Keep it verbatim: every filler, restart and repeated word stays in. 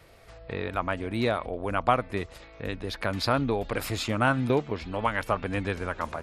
eh, la mayoría o buena parte eh, descansando o profesionando, pues no van a estar pendientes de la campaña.